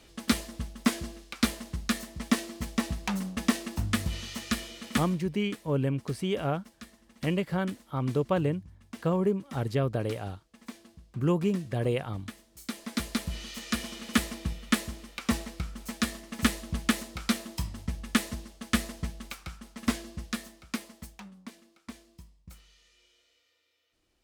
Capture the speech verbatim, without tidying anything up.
ᱟᱢ ᱡᱩᱫᱤ ᱚᱞᱮᱢ ᱠᱩᱥᱤᱭᱟᱜᱼᱟ, ᱮᱸᱰᱮᱠᱷᱟᱱ ᱟᱢ ᱫᱚ ᱯᱟᱞᱮᱱ ᱠᱟᱹᱣᱰᱤᱢ ᱟᱨᱡᱟᱣ ᱫᱟᱲᱮᱭᱟᱜᱼᱟ ᱾ ᱵᱞᱚᱜᱤᱝ ᱫᱟᱲᱮᱭᱟᱜᱼᱟᱢ ᱾